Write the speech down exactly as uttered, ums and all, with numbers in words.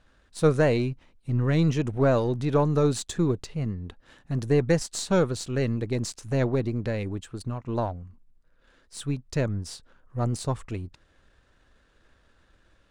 So they, in ranged well, did on those two attend, and their best service lend against their wedding day, which was not long. Sweet Thames, run softly.